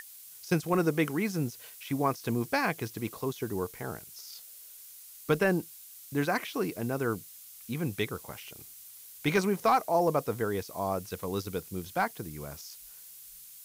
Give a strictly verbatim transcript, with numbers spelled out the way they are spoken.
since one of the big reasons she wants to move back is to be closer to her parents. But then there's actually another even bigger question, because we've thought all about the various odds if Elizabeth moves back to the U S.